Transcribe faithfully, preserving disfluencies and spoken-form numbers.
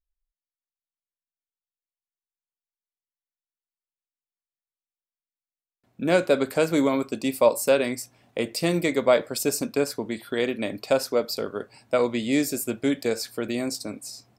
Note that because we went with the default settings, a ten gigabyte persistent disk will be created named Test Web Server that will be used as the boot disk for the instance.